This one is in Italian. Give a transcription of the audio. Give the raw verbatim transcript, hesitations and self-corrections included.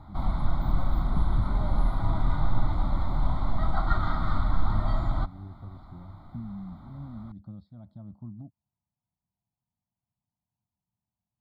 Non ricordo sia la chiave col buco.